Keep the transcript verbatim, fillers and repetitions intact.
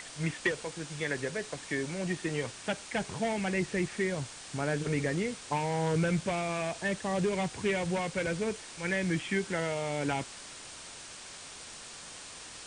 Mister faut que tu gagnes le diabète parce que mon Dieu Seigneur, ça fait quatre ans mal essayé faire, mal jamais gagné. En même pas un quart d'heure après avoir appelé les autres, on a un monsieur qui l'a